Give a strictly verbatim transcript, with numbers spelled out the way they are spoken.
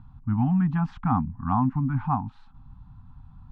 We've only just come round from the house.